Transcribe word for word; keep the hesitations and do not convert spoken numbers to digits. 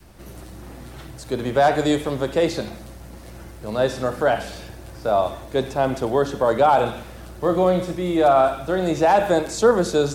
It's good to be back with you from vacation. Feel nice and refreshed. So, good time to worship our God. And we're going to be, uh, during these Advent services,